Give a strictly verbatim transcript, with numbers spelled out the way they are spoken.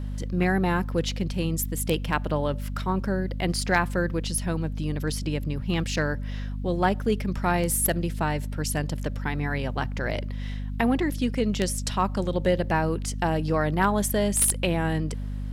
Merrimack, which contains the state capital of Concord, and Stratford, which is home of the University of New Hampshire, will likely comprise seventy-five percent of the primary electorate. I wonder if you can just talk a little bit about uh, your analysis and